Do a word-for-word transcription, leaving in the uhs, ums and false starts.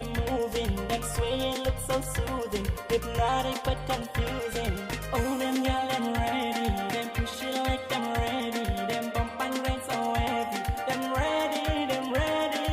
Moving next way, it looks so soothing, hypnotic but confusing. Oh, them girl, them ready, them push it like them ready, them bump and grind so heavy, them ready, them ready.